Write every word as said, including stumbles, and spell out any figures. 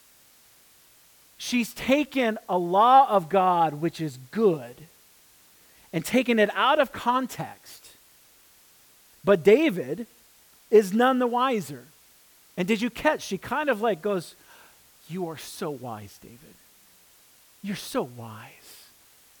She's taken a law of God, which is good, and taken it out of context. But David is none the wiser. And did you catch? She kind of like goes, you are so wise, David. You're so wise.